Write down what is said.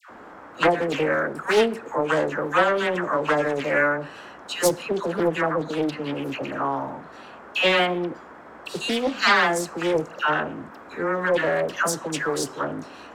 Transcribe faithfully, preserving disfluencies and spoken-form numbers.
whether they're Greek or whether they're Roman or whether they're just people who have never believed in anything at all. And he has with, um, you remember the Council in Jerusalem,